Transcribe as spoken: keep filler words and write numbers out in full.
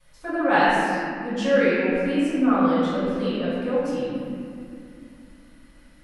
For the rest, the jury will please acknowledge the plea of guilty.